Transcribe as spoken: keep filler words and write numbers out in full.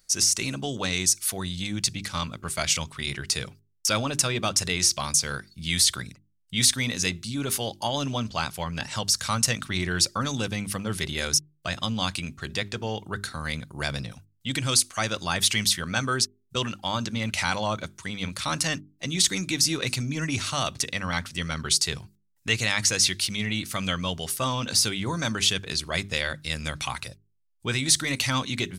sustainable ways for you to become a professional creator too. So I want to tell you about today's sponsor, Uscreen. Uscreen is a beautiful all-in-one platform that helps content creators earn a living from their videos by unlocking predictable, recurring revenue. You can host private live streams for your members, build an on-demand catalog of premium content, and Uscreen gives you a community hub to interact with your members too. They can access your community from their mobile phone, so your membership is right there in their pocket. With a Uscreen account, you get